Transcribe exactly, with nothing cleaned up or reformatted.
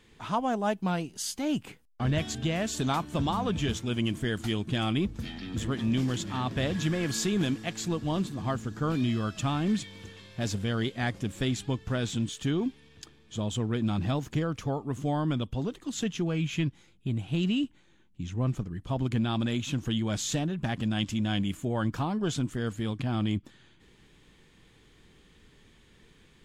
how I like my steak. Our next guest, an ophthalmologist living in Fairfield County, has written numerous op-eds. You may have seen them, excellent ones in the Hartford Courant, New York Times. Has a very active Facebook presence, too. He's also written on healthcare, tort reform, and the political situation in Haiti. He's run for the Republican nomination for U S Senate back in nineteen ninety-four and Congress in Fairfield County.